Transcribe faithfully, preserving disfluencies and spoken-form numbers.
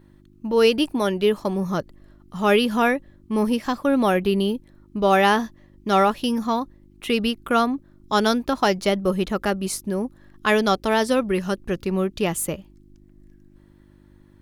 বৈদিক মন্দিৰসমূহত হৰিহৰ, মহিষাসুৰমৰ্দিনী, বৰাহ, নৰসিংহ, ত্ৰিবিক্ৰম, অনন্ত শয্যাত বহি থকা বিষ্ণু আৰু নটৰাজৰ বৃহৎ প্ৰতিমূৰ্তি আছে।